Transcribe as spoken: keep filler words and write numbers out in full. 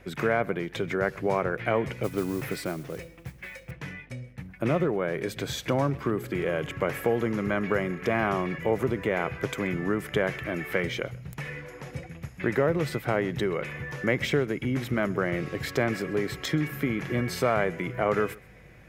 is gravity to direct water out of the roof assembly. Another way is to storm-proof the edge by folding the membrane down over the gap between roof deck and fascia. Regardless of how you do it, make sure the eaves membrane extends at least two feet inside the outer